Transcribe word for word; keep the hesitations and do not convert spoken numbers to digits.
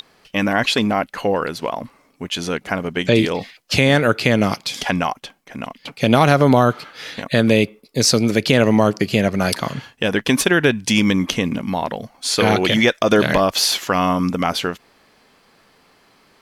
and they're actually not core as well, which is a kind of a big they deal. Can or cannot? Cannot. Cannot. Cannot have a mark, yeah. and they so if they can't have a mark, they can't have an icon. Yeah, they're considered a Demonkin model. So okay. you get other All buffs right. from the Master of